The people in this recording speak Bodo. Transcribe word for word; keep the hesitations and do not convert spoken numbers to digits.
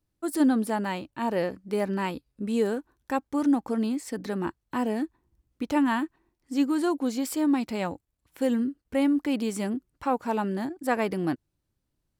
जोनोम जानाय आरो देरनाय, बियो कापुर नखरनि सोद्रोमा आरो बिथाङा जिगुजौ गुजिसे मायथाइयाव फिल्म प्रेम कैदिजों फाव खालामनो जागायदोंमोन।